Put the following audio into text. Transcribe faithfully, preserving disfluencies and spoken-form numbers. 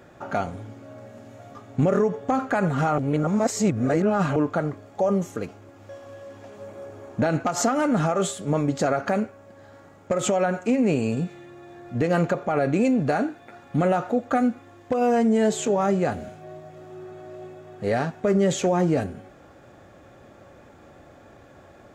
Kang merupakan hal yang masih melahulkan konflik. Dan pasangan harus membicarakan persoalan ini dengan kepala dingin dan melakukan penyesuaian. Ya, penyesuaian.